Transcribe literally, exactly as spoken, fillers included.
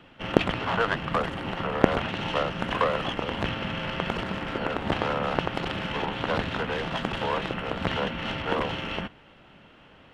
Pacific questions that are asked about the quest, and, and uh, we've got a good answer for it. Uh, check the bill.